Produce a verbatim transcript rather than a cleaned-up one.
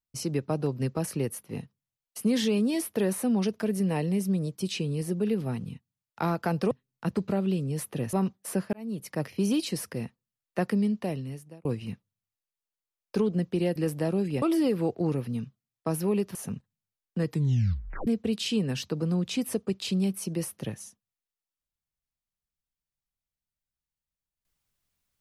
себе подобные последствия. Снижение стресса может кардинально изменить течение заболевания, а контроль от управления стрессом вам сохранить как физическое, так и ментальное здоровье. Трудный период для здоровья, пользуя его уровнем, позволит вам, но это не причина, чтобы научиться подчинять себе стресс.